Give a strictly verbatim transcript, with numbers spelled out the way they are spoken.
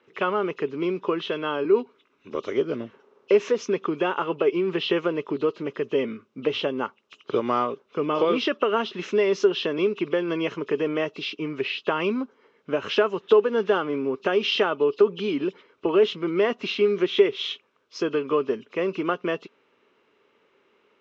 כמה מקדמים כל שנה עלו? בוא תגיד לנו. אפס נקודה ארבעים ושבע נקודות מקדם בשנה. כלומר, כלומר כל... מי שפרש לפני עשר שנים קיבל נניח מקדם מאה תשעים ושתיים, ועכשיו אותו בן אדם עם אותה אישה באותו גיל פורש ב-מאה תשעים ושש סדר גודל, כן? כמעט מאה...